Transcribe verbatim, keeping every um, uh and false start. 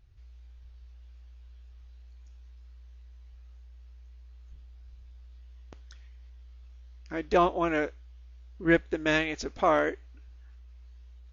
I don't want to rip the magnets apart.